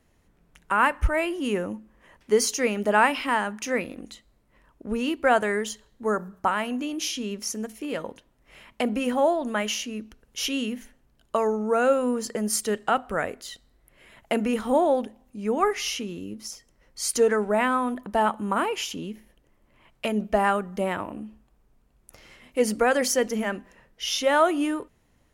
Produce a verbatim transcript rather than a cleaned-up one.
I pray you, this dream that I have dreamed. We brothers were binding sheaves in the field, and behold, my sheep sheaf arose and stood upright. And behold, your sheaves stood around about my sheaf and bowed down. His brother said to him, Shall you